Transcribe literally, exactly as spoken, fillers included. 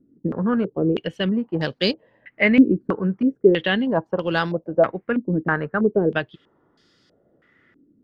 उन्होंने कौमी असम्बली के हल्के एन ए एक सौ उनतीस के रिटर्निंग अफसर गुलाम मुर्तजा उप्पल को हटाने का मुतालबा किया।